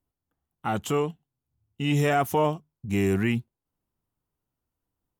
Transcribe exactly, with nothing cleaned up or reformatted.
achụ ihe afọ ga-eri.